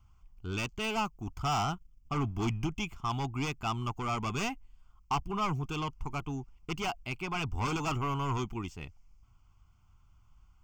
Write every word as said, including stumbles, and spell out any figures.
লেতেৰা কোঠা আৰু বৈদ্যুতিক সামগ্ৰীয়ে কাম নকৰাৰ বাবে আপোনাৰ হোটেলত থকাটো এতিয়া একেবাৰে ভয় লগা ধৰণৰ হৈ পৰিছে।